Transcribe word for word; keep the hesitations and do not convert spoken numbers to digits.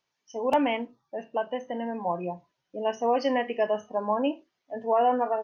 Segurament, les plantes tenen memòria, i en la seua genètica d'estramoni ens guarda una rancor.